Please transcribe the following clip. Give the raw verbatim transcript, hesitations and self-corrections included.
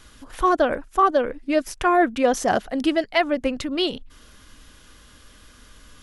Father, father, you have starved yourself and given everything to me.